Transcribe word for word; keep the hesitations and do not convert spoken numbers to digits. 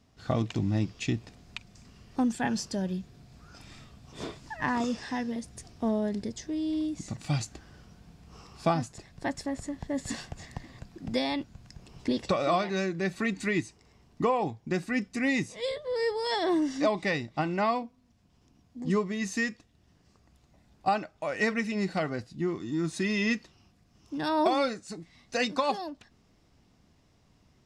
How to make cheat. On farm story. I harvest all the trees. Fast. Fast. Fast, fast, fast, fast. Then click. To all the, the fruit trees. Go, the fruit trees. Okay, and now you visit and everything is harvest. You you see it? No. Oh, it's, take off.